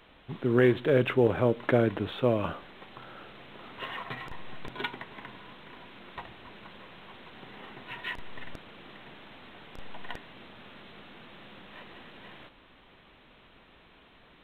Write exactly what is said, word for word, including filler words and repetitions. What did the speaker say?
the raised edge will help guide the saw.